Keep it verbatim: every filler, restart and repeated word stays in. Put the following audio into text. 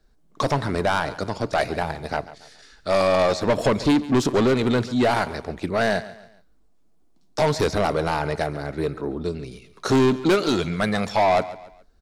ก็ต้องทำให้ได้ก็ต้องเข้าใจให้ได้นะครับสำหรับคนที่รู้สึกว่าเรื่องนี้เป็นเรื่องที่ยากเนี่ยผมคิดว่าต้องเสียสละเวลาในการมาเรียนรู้เรื่องนี้คือเรื่องอื่นมันยังพอ